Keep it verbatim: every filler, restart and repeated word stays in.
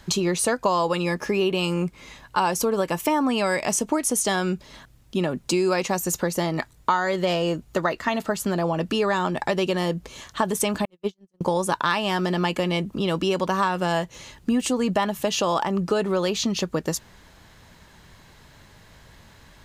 to your circle when you're creating uh, sort of like a family or a support system. You know, do I trust this person? Are they the right kind of person that I want to be around? Are they going to have the same kind of visions and goals that I am? And am I going to, you know, be able to have a mutually beneficial and good relationship with this?